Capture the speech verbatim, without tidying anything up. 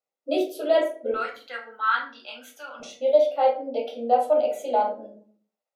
Nicht zuletzt beleuchtet der Roman die Ängste und Schwierigkeiten der Kinder von Exilanten.